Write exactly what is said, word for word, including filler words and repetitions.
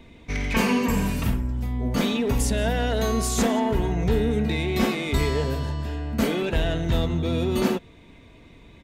We return sorrow wounded, but I number